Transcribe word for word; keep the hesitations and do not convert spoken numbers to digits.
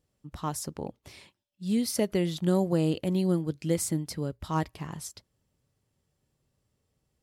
impossible. You said there's no way anyone would listen to a podcast.